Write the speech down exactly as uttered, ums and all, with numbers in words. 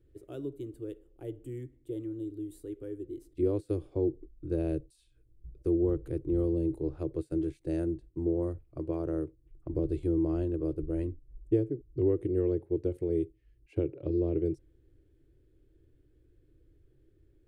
I looked into it. I do genuinely lose sleep over this. Do you also hope that the work at Neuralink will help us understand more about our about the human mind, about the brain? Yeah, I think the work at Neuralink will definitely shed a lot of insight.